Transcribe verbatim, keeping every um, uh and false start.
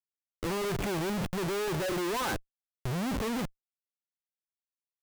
in order to reach the goals that we want. Do you think it's